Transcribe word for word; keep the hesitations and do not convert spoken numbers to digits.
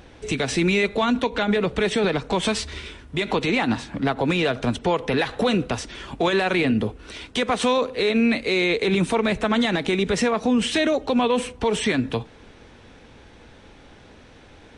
Se mide cuánto cambian los precios de las cosas bien cotidianas, la comida, el transporte, las cuentas o el arriendo. ¿Qué pasó en eh, el informe de esta mañana? Que el I P C bajó un cero coma dos por ciento.